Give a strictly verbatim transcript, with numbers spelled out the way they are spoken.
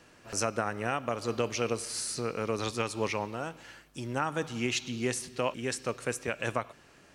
zadania, bardzo dobrze roz, roz, rozłożone i nawet jeśli jest to, jest to kwestia ewakuacji,